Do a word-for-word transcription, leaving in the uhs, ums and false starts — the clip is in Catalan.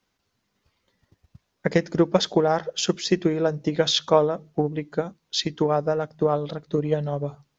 Aquest grup escolar substituí l'antiga escola pública situada a l'actual rectoria nova.